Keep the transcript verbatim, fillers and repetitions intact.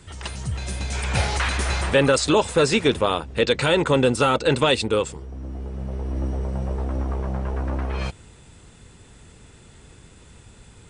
Wenn das Loch versiegelt war, hätte kein Kondensat entweichen dürfen.